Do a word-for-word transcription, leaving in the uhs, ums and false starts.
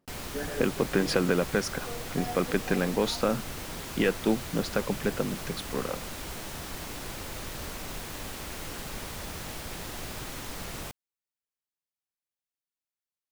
El potencial de la pesca, principalmente langosta y atún, no está completamente explorado.